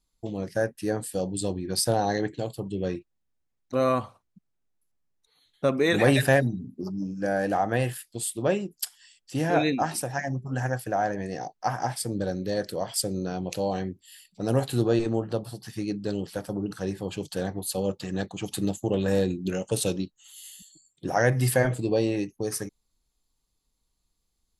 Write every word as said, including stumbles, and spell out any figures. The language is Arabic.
هما تلات أيام في أبو ظبي، بس أنا عجبتني أكتر دبي. اه. طب ايه دبي الحاجات؟ فاهم ال- العماير في بص دبي قول فيها لي. أحسن حاجة من كل حاجة في العالم، يعني أح- أحسن براندات وأحسن مطاعم. أنا رحت دبي مول ده اتبسطت فيه جدا، وطلعت برج خليفة وشفت هناك وتصورت هناك وشفت النافورة اللي هي الراقصة دي. الحاجات دي فاهم في دبي كويسة